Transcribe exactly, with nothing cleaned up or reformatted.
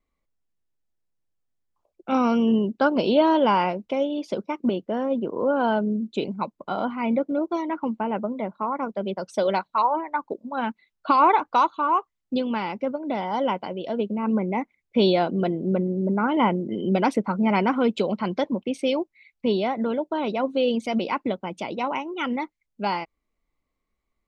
Ờ, tớ nghĩ á, là cái sự khác biệt á, giữa ờ, chuyện học ở hai đất nước á, nó không phải là vấn đề khó đâu, tại vì thật sự là khó á, nó cũng ờ, khó đó, có khó, nhưng mà cái vấn đề á, là tại vì ở Việt Nam mình á thì ờ, mình mình mình nói là mình nói sự thật nha, là nó hơi chuộng thành tích một tí xíu, thì á, đôi lúc á, là giáo viên sẽ bị áp lực là chạy giáo án nhanh á, và